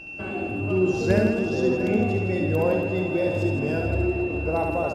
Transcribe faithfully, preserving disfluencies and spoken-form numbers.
duzentos e vinte milhões de investimento para fazer